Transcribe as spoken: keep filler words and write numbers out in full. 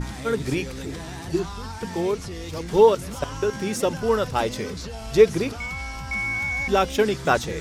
પણ ગ્રીક કોટ છભ્ભો સેન્ડલથી સંપૂર્ણ થાય છે, જે ગ્રીક લાક્ષણિકતા છે.